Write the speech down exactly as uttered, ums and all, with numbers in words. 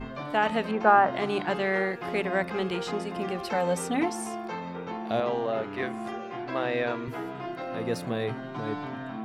Thad, have you got any other creative recommendations you can give to our listeners? I'll uh, give my, um, I guess my my